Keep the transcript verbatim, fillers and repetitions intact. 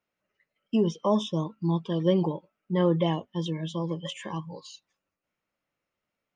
He was also multilingual, no doubt as a result of his travels.